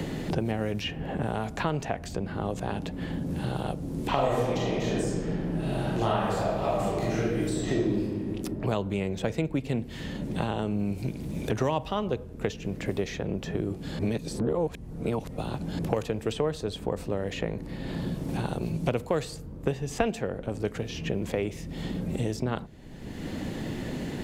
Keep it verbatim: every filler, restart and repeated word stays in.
the marriage uh, context and how that uh, powerfully changes uh, lives, how powerfully contributes to well-being. So I think we can um, draw upon the Christian tradition to important resources for flourishing. Um, but of course, the center of the Christian faith is not